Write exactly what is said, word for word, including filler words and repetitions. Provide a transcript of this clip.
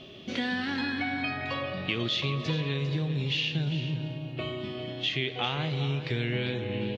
有情的人用一生去爱一个人。